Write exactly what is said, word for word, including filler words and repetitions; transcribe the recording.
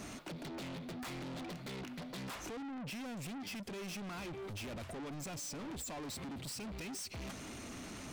Foi no dia vinte e três de maio, dia da colonização do solo espírito-santense,